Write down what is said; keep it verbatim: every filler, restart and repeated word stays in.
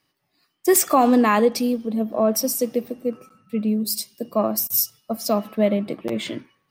This commonality would have also significantly reduced the costs of software integration.